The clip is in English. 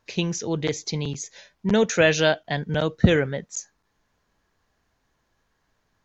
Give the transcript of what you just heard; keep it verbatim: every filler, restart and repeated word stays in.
kings or destinies, no treasure and no pyramids.